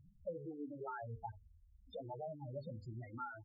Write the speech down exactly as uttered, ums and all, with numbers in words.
ไปดูในไลน์กันส่งมาได้ไหมว่าส่งถึงไหนมา